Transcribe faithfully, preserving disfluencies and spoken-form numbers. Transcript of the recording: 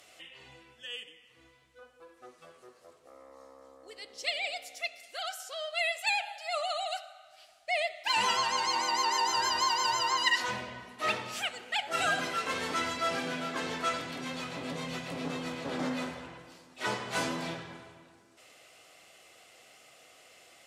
Lady. With a jade's trick thus always end you. Be gone! In heaven and